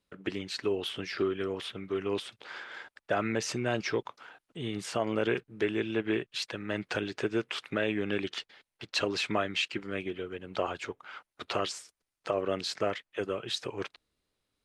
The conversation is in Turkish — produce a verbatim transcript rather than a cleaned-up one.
bilinçli olsun, şöyle olsun, böyle olsun denmesinden çok insanları belirli bir işte mentalitede tutmaya yönelik bir çalışmaymış gibime geliyor benim daha çok bu tarz davranışlar ya da işte